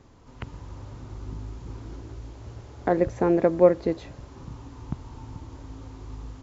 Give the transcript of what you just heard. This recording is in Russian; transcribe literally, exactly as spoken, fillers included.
александра бортич